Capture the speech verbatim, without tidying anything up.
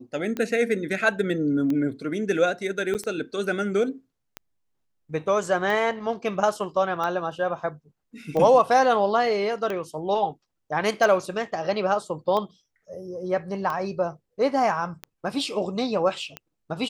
طب أنت شايف إن في حد من من المطربين دلوقتي يقدر يوصل لبتوع زمان دول؟ بتوع زمان ممكن بهاء سلطان يا معلم عشان أنا بحبه، وهو فعلا والله يقدر يوصل لهم. يعني انت لو سمعت اغاني بهاء سلطان، يا ابن اللعيبه ايه ده يا عم، مفيش اغنيه وحشه، مفيش